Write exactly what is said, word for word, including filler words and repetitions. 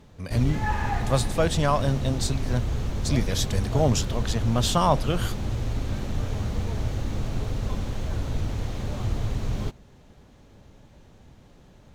En nu, het was het fluitsignaal en, en ze lieten, ze lieten F C Twente komen. Ze trokken zich massaal terug.